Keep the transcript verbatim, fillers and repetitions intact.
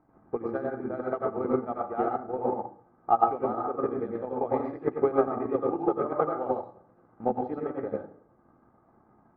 Policiais militares acabou de encaminhar, foram acionados para atendimento à ocorrência que foi na Avenida Augusta Benta Costa, uma oficina mecânica.